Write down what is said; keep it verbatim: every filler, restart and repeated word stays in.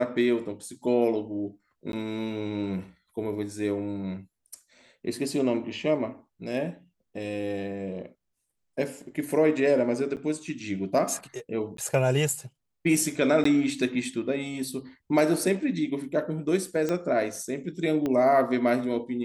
terapeuta, um psicólogo, um, como eu vou dizer, um, eu esqueci o nome que chama, né? É, é que Freud era, mas eu depois te digo, tá? Eu, Psicanalista? Psicanalista que estuda isso, mas eu sempre digo, ficar com os dois pés atrás, sempre triangular, ver mais de uma opinião